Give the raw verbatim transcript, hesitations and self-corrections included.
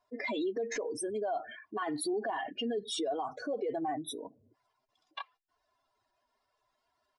啃一个肘子，那个满足感真的绝了，特别的满足。